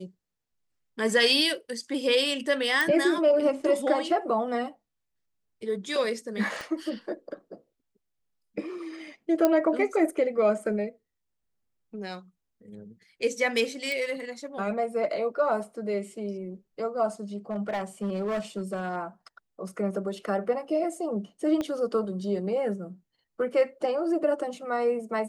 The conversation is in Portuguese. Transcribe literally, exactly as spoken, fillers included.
Mas aí eu espirrei, ele também, ah, Esse não, meio é muito refrescante ruim. é bom, né? Ele odiou esse também. Então não é qualquer coisa que ele gosta, né? Não. Esse de ameixa ele, ele ele acha bom. Ah, mas é- eu gosto desse. Eu gosto de comprar assim. Eu gosto de usar os cremes da Boticário. Pena que, assim, se a gente usa todo dia mesmo, porque tem os hidratantes mais, mais